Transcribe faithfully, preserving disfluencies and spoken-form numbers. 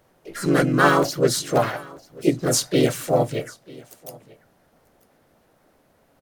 If my mouth was dry, it must be a phobia.